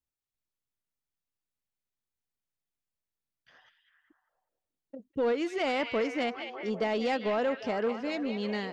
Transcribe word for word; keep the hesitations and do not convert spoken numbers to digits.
Pois é, pois é. E daí agora eu quero ver, menina.